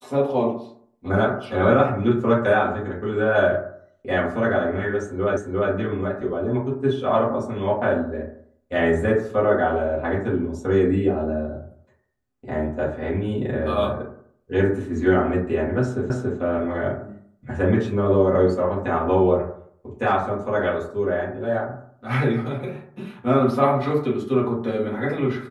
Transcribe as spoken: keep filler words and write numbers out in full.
فات خالص. ما ما انا اتفرجتش يعني انا عليه. واحد من دول اتفرجت عليه على فكره كل ده. يعني بتفرج على اجنبي بس دلوقتي اللي هو اديله من وقتي، وبعدين ما كنتش اعرف اصلا مواقع ال- يعني ازاي تتفرج على الحاجات المصريه دي على، يعني انت فاهمني اه. آه غير التلفزيون على النت يعني. بس بس فما ما اهتمتش ان انا ادور قوي صراحه، قلت يعني ادور وبتاع عشان اتفرج على اسطوره يعني، لا يعني. ايوه. انا بصراحه شفت الاسطوره، كنت من الحاجات اللي